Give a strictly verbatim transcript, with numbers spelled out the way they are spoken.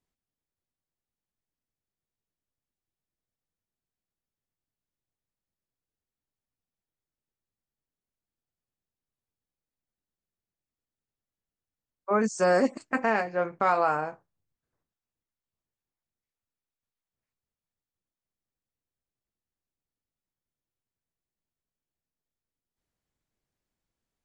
Pois é, já ouvi falar.